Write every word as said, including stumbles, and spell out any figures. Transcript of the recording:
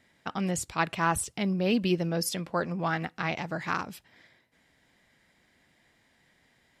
on this podcast and may be the most important one I ever have.